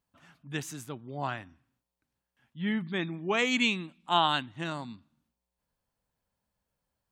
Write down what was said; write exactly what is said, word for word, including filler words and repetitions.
this is the one. You've been waiting on him.